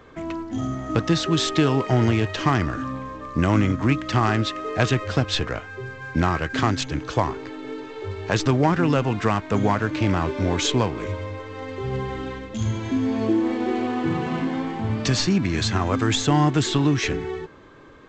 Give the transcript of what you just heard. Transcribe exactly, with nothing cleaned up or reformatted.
But this was still only a timer, known in Greek times as a clepsydra, not a constant clock. As the water level dropped, the water came out more slowly. Ctesibius, however, saw the solution.